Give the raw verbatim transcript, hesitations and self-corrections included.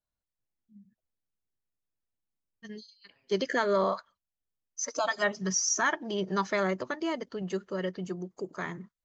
Bener. Jadi kalau secara garis besar di novela itu kan dia ada tujuh tuh, ada tujuh buku kan.